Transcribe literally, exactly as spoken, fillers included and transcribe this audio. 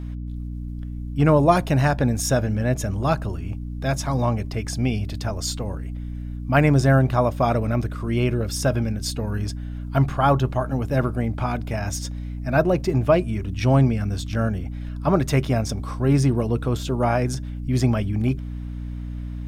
You know, a lot can happen in seven minutes, and luckily, that's how long it takes me to tell a story. My name is Aaron Califato, and I'm the creator of seven minute Stories. I'm proud to partner with Evergreen Podcasts, and I'd like to invite you to join me on this journey. I'm going to take you on some crazy roller coaster rides using my unique